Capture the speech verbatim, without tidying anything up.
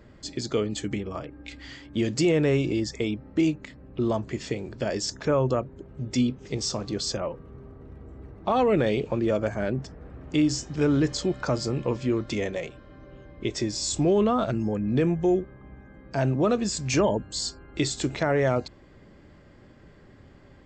is going to be like. Your D N A is a big lumpy thing that is curled up deep inside your cell. R N A, on the other hand, is the little cousin of your D N A. It is smaller and more nimble, and one of its jobs is to carry out